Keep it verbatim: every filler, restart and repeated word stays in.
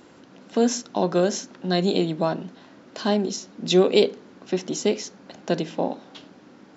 first August nineteen eighty one, time is zero eight fifty six thirty four